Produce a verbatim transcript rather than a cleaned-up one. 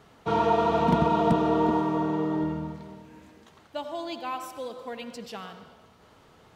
The Holy Gospel according to John.